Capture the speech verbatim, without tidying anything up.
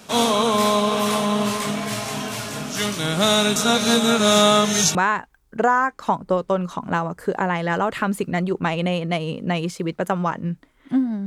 ว่ารากของตัวตนของเราอะคืออะไรแล้วเราทำสิ่งนั้นอยู่ไหมในในในชีวิตประจำวัน